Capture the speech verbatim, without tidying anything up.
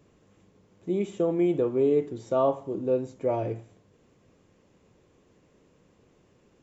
please show me the way to South Woodlands Drive